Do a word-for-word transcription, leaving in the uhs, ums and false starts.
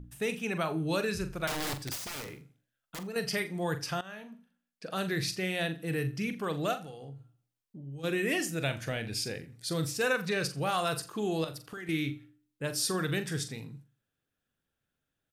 thinking about what is it that I want to say, I'm going to take more time to understand at a deeper level what it is that I'm trying to say. So instead of just, wow, that's cool, that's pretty, that's sort of interesting,